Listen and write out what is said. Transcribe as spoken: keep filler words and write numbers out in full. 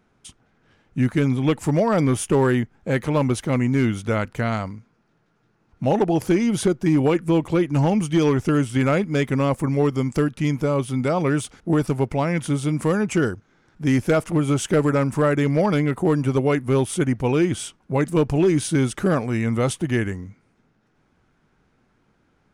You can look for more on the story at columbus county news dot com. Multiple thieves hit the Whiteville Clayton Homes dealer Thursday night, making off with more than thirteen thousand dollars worth of appliances and furniture. The theft was discovered on Friday morning, according to the Whiteville City Police. Whiteville Police is currently investigating.